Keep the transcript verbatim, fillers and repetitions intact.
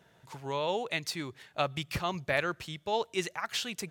grow and to uh, become better people is actually to